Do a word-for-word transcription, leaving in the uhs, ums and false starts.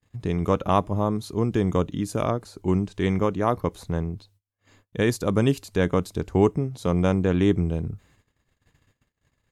den Gott Abrahams und den Gott Isaaks und den Gott Jakobs nennt. Er ist aber nicht der Gott der Toten, sondern der Lebenden.